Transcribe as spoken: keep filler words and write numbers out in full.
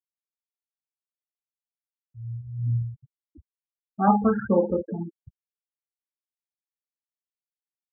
Папа шепотом.